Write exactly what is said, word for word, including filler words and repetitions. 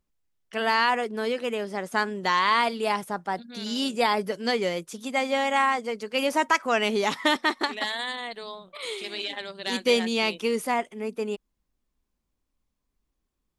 Claro, no, yo quería usar sandalias, Ujú, zapatillas. Yo- no, yo de chiquita yo era, yo, yo quería usar tacones ya. claro, que veías a los Y grandes tenía así. que usar, no, y tenía